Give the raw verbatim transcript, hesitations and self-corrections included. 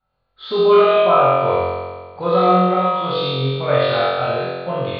सुबर्न पारकफोर, गजानन राम ज'शिनि फरायसा आरो पण्डित।